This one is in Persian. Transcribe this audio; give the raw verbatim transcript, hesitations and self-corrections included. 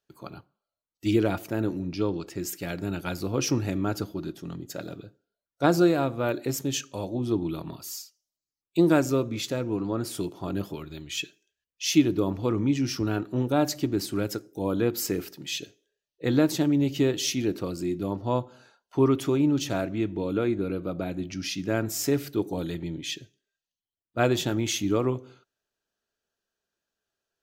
میکنم. دیگه رفتن اونجا و تست کردن غذاهاشون همت خودتون رو میطلبه. غذای اول اسمش آغوز و بولاماس. این غذا بیشتر به عنوان صبحانه خورده میشه. شیر دامها رو میجوشونن اونقدر که به صورت قالب سفت میشه. علتش هم اینه که شیر تازه دامها پروتئین و چربی بالایی داره و بعد جوشیدن سفت و قالبی میشه. بعدش هم این شیرها رو